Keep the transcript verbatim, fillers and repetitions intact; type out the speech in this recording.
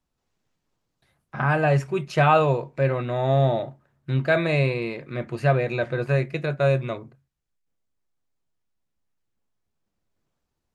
Ah, la he escuchado, pero no, nunca me, me puse a verla, pero sé de qué trata Death Note.